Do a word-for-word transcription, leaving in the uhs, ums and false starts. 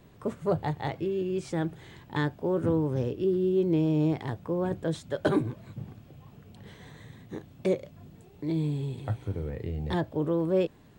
Kua isam aku ruwe ine aku atos to eh aku ruwe ine aku ruwe